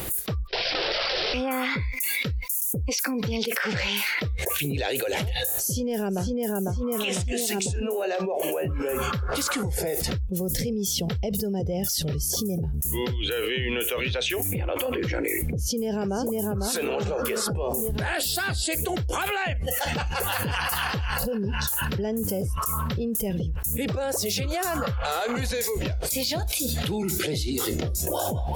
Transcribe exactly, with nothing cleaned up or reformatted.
Rien. Est-ce qu'on vient le découvrir? Fini la rigolade. Cinérama. Cinérama. Cinérama. Qu'est-ce que c'est que ce nom à la mort moelle de l'œil? Qu'est-ce que vous faites? Votre émission hebdomadaire sur le cinéma. Vous avez une autorisation? Bien entendu, j'en ai une. Cinérama. Cinérama. Ce nom, je l'encaisse pas. Ben ça, c'est ton problème. Chronique, blind test, interview. Eh ben, c'est génial. Amusez-vous bien. C'est gentil. Tout le plaisir est pour moi.